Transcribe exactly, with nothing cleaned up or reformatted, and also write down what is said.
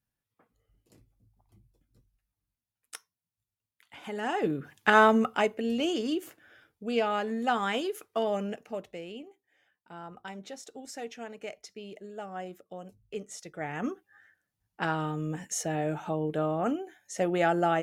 Hello. Um, I believe we are live on Podbean. Um, I'm just also trying to get to be live on Instagram. Um, so hold on. So we are live